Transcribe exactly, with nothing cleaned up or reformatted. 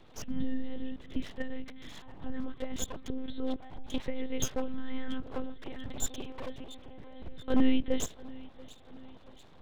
Szemlőerőt tisztelek, hanem a testaturzó kifejezés formájának alapján is képezi. A női test